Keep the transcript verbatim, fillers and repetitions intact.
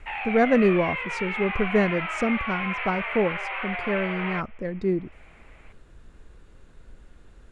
The revenue officers were prevented sometimes by force from carrying out their duty.